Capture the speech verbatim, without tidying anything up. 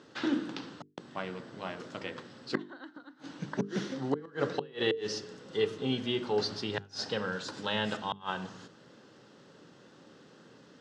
Why? Why? Okay. So the way we're going to play it is if any vehicles, since he has skimmers, land on